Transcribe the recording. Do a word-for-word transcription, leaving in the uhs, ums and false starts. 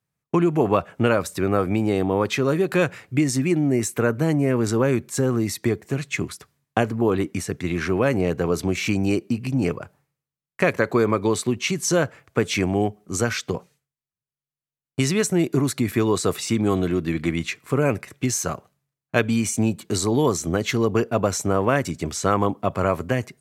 У любого нравственно вменяемого человека безвинные страдания вызывают целый спектр чувств, от боли и сопереживания до возмущения и гнева. Как такое могло случиться, почему, за что? Известный русский философ Семен Людвигович Франк писал: «Объяснить зло значило бы обосновать и тем самым оправдать